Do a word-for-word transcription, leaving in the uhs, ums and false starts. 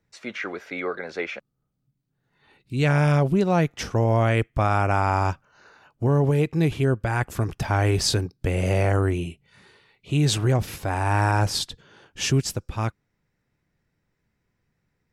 future with the organization. Yeah, we like Troy, but uh, we're waiting to hear back from Tyson Barrie. He's real fast, shoots the puck